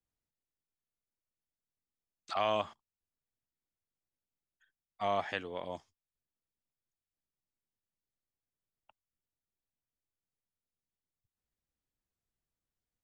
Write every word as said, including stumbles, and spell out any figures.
اه اه حلو اه.